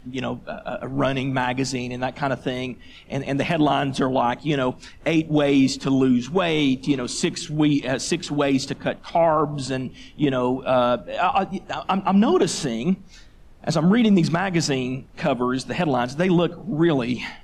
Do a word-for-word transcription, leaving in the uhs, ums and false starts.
you know, a, a running magazine and that kind of thing. And, and the headlines are like, you know, eight ways to lose weight, you know, six we, uh, six ways to cut carbs. And, you know, uh, I, I'm, I'm noticing as I'm reading these magazine covers, the headlines, they look really